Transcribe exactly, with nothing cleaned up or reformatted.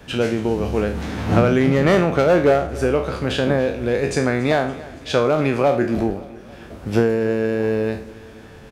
של הדיבור וכו'. אבל לענייננו כרגע זה לא כך משנה לעצם העניין שהעולם נברא בדיבור. ו...